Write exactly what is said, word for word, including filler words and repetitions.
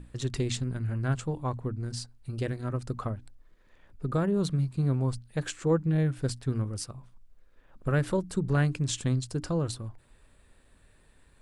agitation and her natural awkwardness in getting out of the cart. Begario was making a most extraordinary festoon of herself, but I felt too blank and strange to tell her so.